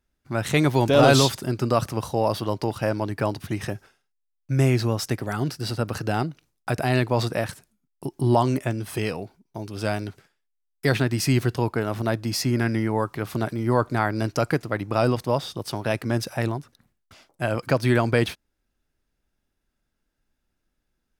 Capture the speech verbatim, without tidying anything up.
Wij gingen voor een Tel bruiloft eens. En toen dachten we, goh, als we dan toch helemaal die kant op vliegen, may as well stick around. Dus dat hebben we gedaan. Uiteindelijk was het echt lang en veel. Want we zijn eerst naar D C vertrokken, dan vanuit D C naar New York, dan vanuit New York naar Nantucket, waar die bruiloft was. Dat is zo'n rijke menseneiland. Uh, ik had jullie al een beetje